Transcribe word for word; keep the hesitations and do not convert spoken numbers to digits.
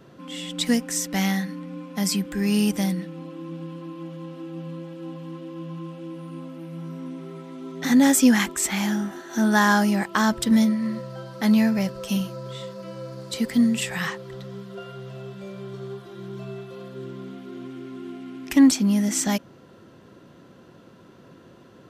to expand as you breathe in. And as you exhale, allow your abdomen and your ribcage to contract. Continue the cycle.